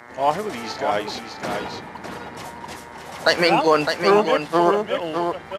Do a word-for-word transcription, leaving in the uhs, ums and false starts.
Oh, who are these guys? These guys. Tại mình buồn, tại mình buồn.